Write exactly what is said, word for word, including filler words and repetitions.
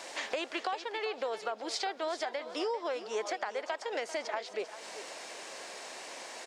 এই precautionary dose বা booster dose যাদের ডিউ হয়ে গিয়েছে তাদের কাছে মেসেজ আসবে।